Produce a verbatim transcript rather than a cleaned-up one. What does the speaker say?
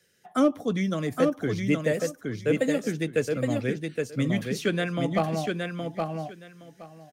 Un produit dans les fêtes que je déteste, que je déteste, que je déteste manger, mais nutritionnellement parlant,